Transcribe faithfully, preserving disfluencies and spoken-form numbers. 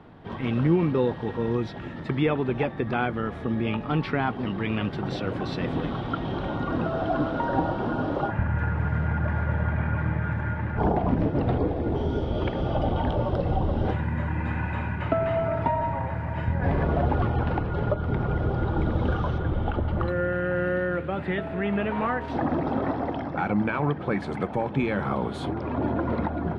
a new umbilical hose to be able to get the diver from being untrapped and bring them to the surface safely. We're about to hit three minute mark. Adam now replaces the faulty air hose.